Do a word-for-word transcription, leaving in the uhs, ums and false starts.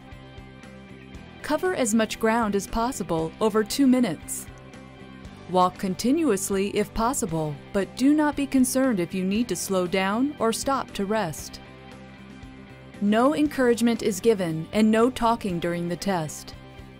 Cover as much ground as possible over two minutes. Walk continuously if possible, but do not be concerned if you need to slow down or stop to rest. No encouragement is given and no talking during the test.